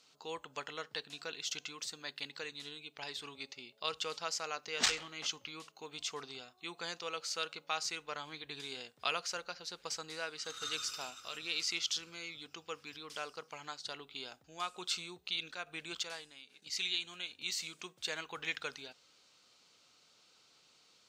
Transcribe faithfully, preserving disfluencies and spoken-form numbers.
Court Buttler technical institute से mechanical engineering की पढ़ाई शुरू की थी और चौथा साल आते आते इन्होंने इंस्टीट्यूट को भी छोड़ दिया। यूँ कहें तो अलग सर के पास सिर्फ बारहवीं की डिग्री है। अलग सर का सबसे पसंदीदा विषय फिजिक्स था और ये इसी हिस्ट्री में यूट्यूब पर वीडियो डालकर पढ़ाना चालू किया। हुआ कुछ यूँ कि इनका वीडियो चला ही नहीं, इसलिए इन्होंने इस यूट्यूब चैनल को डिलीट कर दिया।